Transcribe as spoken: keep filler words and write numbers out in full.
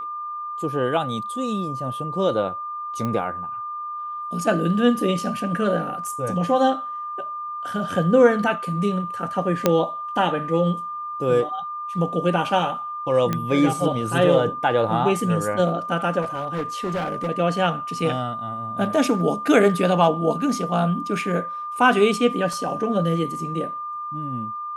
就是让你最印象深刻的景点儿是哪儿？我在伦敦最印象深刻的啊怎对么说呢？呃很很多人他肯定他他会说大本钟，什么对，什么国会大厦，或者然威斯然后敏斯特还有大教堂，威斯敏是不是？斯特大大教堂，还有丘吉尔的雕雕像这些。嗯嗯呃，嗯但是我个人觉得吧，我更喜欢就是发掘一些比较小众的那些景点。嗯